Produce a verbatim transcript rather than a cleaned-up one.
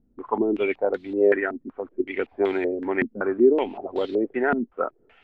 il Comando dei Carabinieri Antifalsificazione Monetaria di Roma, la Guardia di Finanza,